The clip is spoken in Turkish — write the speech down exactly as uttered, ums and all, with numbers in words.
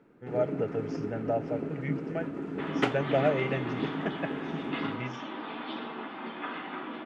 vardı da tabii sizden daha farklı. Büyük ihtimal sizden daha eğlenceli. Biz